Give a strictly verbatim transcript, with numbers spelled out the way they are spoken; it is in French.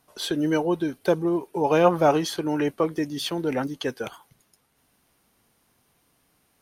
Ce numéro de tableau horaire varie selon l'époque d'édition de l'indicateur.